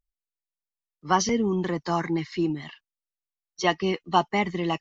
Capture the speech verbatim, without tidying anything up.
Va ser un retorn efímer, ja que va perdre la